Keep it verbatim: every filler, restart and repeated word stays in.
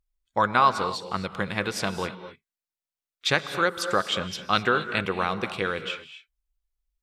or nozzles on the printhead assembly. Check for obstructions under and around the carriage.